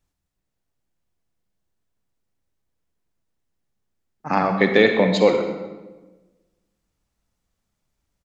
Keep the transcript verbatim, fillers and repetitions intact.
Ah, ok, te desconsola.